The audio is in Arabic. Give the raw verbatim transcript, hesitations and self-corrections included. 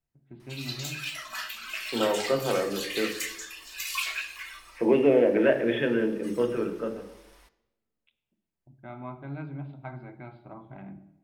الفيلم ده. ما هو اتكسر قبل كده، في جزء من أجزاء ميشن امبوسيبل اتكسر. كان ما كان لازم يحصل حاجة زي كده الصراحة يعني.